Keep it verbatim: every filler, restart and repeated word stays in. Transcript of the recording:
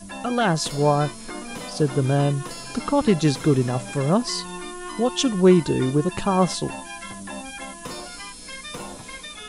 "Alas, wife," said the man, "the cottage is good enough for us. What should we do with a castle?"